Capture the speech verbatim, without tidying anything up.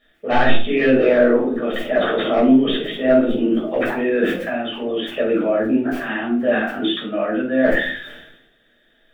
Last year there we got Escafan was extended and upgraded, as well as Kelly Garden and, uh, and Stonarda there.